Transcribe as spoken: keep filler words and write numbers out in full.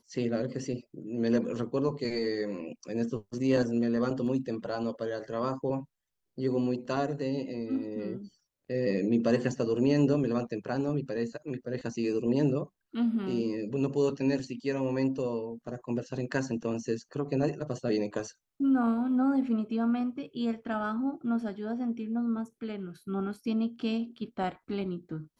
Sí, la verdad que sí. Me le- recuerdo que mm, en estos días me levanto muy temprano para ir al trabajo, llego muy tarde, eh, Ujú, eh, mi pareja está durmiendo, me levanto temprano, mi pareja, mi pareja sigue durmiendo ujú. y bueno, no puedo tener siquiera un momento para conversar en casa, entonces creo que nadie la pasa bien en casa. No, no, definitivamente. Y el trabajo nos ayuda a sentirnos más plenos, no nos tiene que quitar plenitud.